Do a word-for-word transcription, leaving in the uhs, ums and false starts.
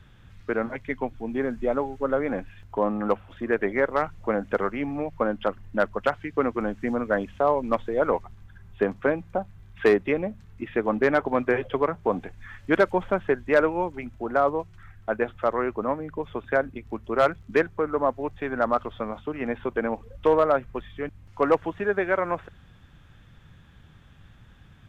Pero no hay que confundir el diálogo con la violencia, con los fusiles de guerra, con el terrorismo, con el narcotráfico, no con el crimen organizado. No se dialoga, se enfrenta, se detiene y se condena como en derecho corresponde. Y otra cosa es el diálogo vinculado al desarrollo económico, social y cultural del pueblo mapuche y de la macrozona sur, y en eso tenemos toda la disposición. Con los fusiles de guerra no se